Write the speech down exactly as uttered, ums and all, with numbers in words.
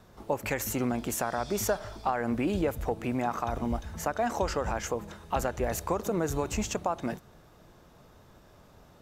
Ովքեր սիրում են կիսառաբիսը, R and B-ի և փոփի միախառնումը, սակայն խոշոր հաշվով, Ազատի այս գործը մեզ ոչինչ չպատմեց։